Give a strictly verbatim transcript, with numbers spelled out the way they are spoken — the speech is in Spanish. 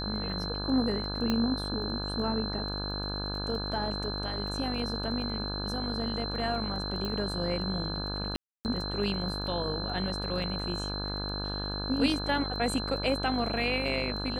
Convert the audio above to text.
Mm. Así es como que destruimos su, su hábitat. Total, total. Sí, a mí eso también, somos el depredador más peligroso del mundo, porque destruimos todo a nuestro beneficio. Sí. Uy, estamos re, estamos re filosóficos.